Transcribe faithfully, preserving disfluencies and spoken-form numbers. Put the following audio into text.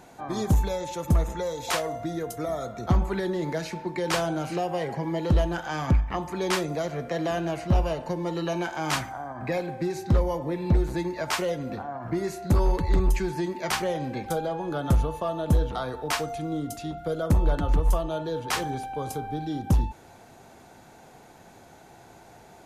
Be flesh of my flesh, I'll be your blood. I'm pulling in Gashupukelana, Slava, Comelana, I'm pulling in Garetalana, Slava, Comelana. Girl, be slower when losing a friend. Be slow in choosing a friend. Phela kungana zofana lezi ay opportunity. Phela kungana zofana lezi irresponsibility.